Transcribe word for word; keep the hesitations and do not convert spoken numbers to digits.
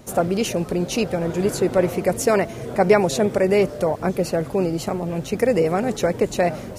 Stabilisce un principio nel giudizio di parificazione che abbiamo sempre detto, anche se alcuni diciamo non ci credevano, e cioè che c'è